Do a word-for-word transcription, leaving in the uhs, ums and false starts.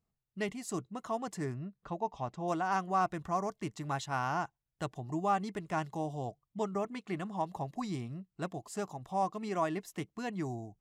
ในที่สุดเมื่อเขามาถึงเขาก็ขอโทษและอ้างว่าเป็นเพราะรถติดจึงมาช้าแต่ผมรู้ว่านี่เป็นการโกหกบนรถมีกลิ่นน้ำหอมของผู้หญิงและปกเสื้อของพ่อก็มีรอยลิปสติกเปื้อนอยู่